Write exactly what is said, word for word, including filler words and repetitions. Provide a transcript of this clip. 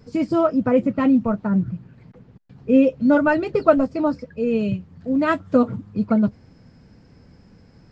proceso y parece tan importante. Eh, normalmente cuando hacemos eh, un acto y cuando